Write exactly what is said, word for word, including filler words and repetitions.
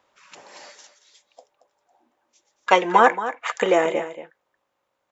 кальмар в кляре